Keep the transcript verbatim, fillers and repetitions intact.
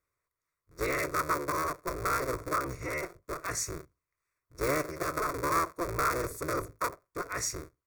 jeeɗiɗaɓam ɗo ko maayo Huanghe to Asie, jeeɗiɗaɓam ɗo ko maayo fleuve Ob to Asie.